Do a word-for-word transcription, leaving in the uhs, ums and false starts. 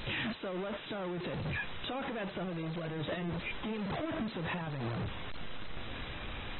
So let's start with it. Talk about some of these letters and the importance of having them.